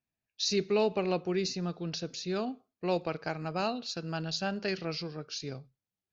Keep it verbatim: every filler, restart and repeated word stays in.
Si plou per la Puríssima Concepció, plou per Carnaval, Setmana Santa i Resurrecció.